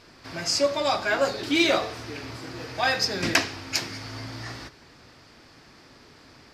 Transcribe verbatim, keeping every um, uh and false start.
Mas se eu colocar ela aqui, ó, olha pra você ver.